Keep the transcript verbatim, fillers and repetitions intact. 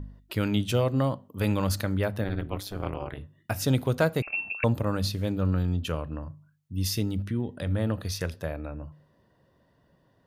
che ogni giorno vengono scambiate nelle borse valori. Azioni quotate che comprano e si vendono ogni giorno, di segni più e meno che si alternano.